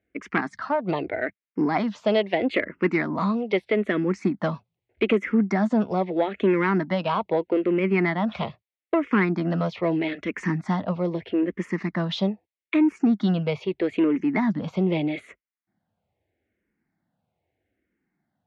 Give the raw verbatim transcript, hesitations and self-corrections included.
Express card member. Life's an adventure with your long-distance amorcito. Because who doesn't love walking around the Big Apple con tu media naranja? Or finding the most romantic sunset overlooking the Pacific Ocean? And sneaking in besitos inolvidables in Venice.